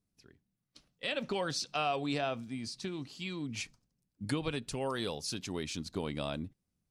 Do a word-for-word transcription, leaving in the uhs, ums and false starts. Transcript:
Three. And, of course, uh, we have these two huge gubernatorial situations going on